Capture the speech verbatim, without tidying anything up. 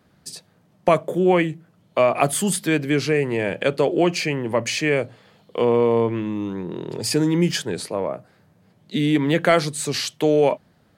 покой, отсутствие движения – это очень вообще э, синонимичные слова. И мне кажется, что